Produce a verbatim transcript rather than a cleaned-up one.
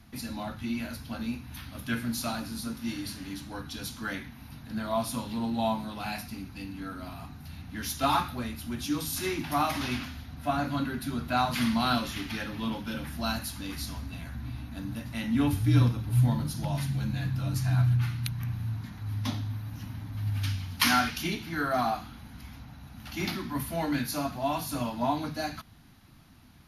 M R P has plenty of different sizes of these, and these work just great. And they're also a little longer lasting than your uh, your stock weights, which you'll see probably five hundred to a thousand miles. You'll get a little bit of flat space on there, and th and you'll feel the performance loss when that does happen. Now, to keep your uh, keep your performance up, also along with that